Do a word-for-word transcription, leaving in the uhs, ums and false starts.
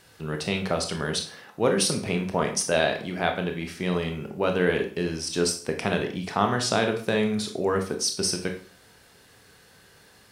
and retain customers. What are some pain points that you happen to be feeling, whether it is just the kind of the e-commerce side of things or if it's specific